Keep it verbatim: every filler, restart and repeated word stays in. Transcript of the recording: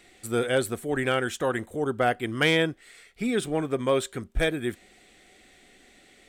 the, as the 49ers starting quarterback. And man, he is one of the most competitive